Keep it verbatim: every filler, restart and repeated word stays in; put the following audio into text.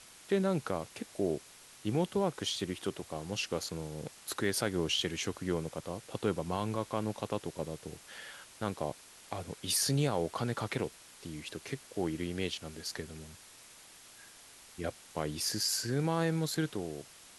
で、なんか結構リモートワークしてる人とか、もしくはその机作業してる職業の方、例えば漫画家の方とかだと、なんか、あの、椅子にはお金かけろっていう人結構いるイメージなんですけれども、やっぱ椅子数万円もすると